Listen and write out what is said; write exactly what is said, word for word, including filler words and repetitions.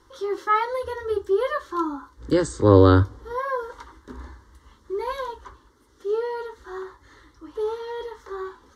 You're finally gonna be beautiful. Yes, Lola.